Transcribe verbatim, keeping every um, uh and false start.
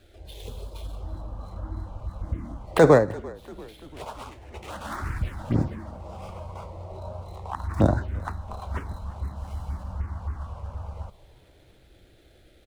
再过来点。啊。